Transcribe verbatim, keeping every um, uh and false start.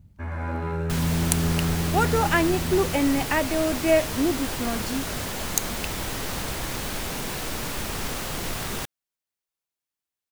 Woɖo anyikplu ene aɖewo ɖe nuɖukplɔ dzi.